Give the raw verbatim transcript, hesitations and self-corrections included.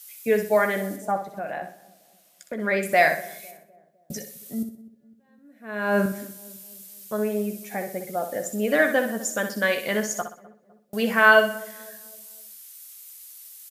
He was born in South Dakota and raised there. Have let me try to think about this. Neither of them have spent a night in a stall. We have